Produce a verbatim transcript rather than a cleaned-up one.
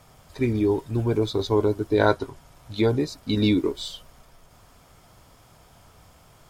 Escribió numerosas obras de teatro, guiones y libros.